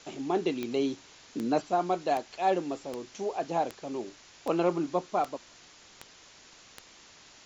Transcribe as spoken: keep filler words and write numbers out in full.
muhimman dalilai na samar da ƙarin masarautu a jihar Kano. Honorable Baffa